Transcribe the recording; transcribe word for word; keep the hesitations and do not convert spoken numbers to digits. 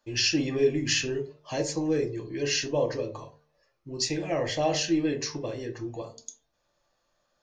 是一位律师，还曾为《纽约时报》撰稿。母亲艾尔莎是一位出版业主管。